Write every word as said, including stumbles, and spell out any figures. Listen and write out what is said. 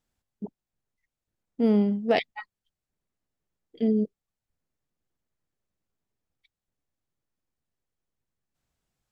Ừ, vậy. Ừ.